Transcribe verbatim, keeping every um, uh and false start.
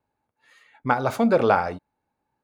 Ma la von der Leyen